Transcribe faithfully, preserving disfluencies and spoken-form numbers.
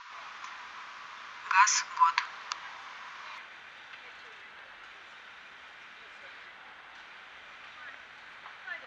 Газ год.